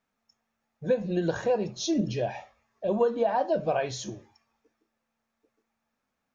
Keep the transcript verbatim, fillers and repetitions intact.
Bab n lxiṛ ittenǧaḥ, awal iɛad abraïsu.